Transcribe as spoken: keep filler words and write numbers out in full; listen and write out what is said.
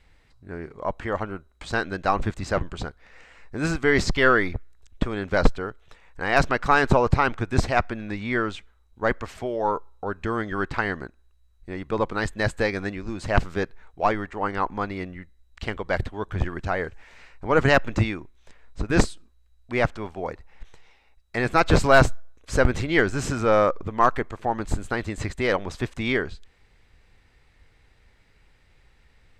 You know, up here one hundred percent and then down fifty-seven percent. And this is very scary to an investor. And I ask my clients all the time, could this happen in the years right before or during your retirement? You know, you build up a nice nest egg and then you lose half of it while you're drawing out money and you can't go back to work because you're retired. And what if it happened to you? So this we have to avoid. And it's not just the last seventeen years. This is uh, the market performance since nineteen sixty-eight, almost fifty years.